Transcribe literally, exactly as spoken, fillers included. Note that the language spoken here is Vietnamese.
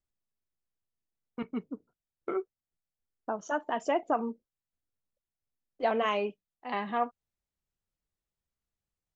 Đọc sách ra stress xong. Dạo này à không,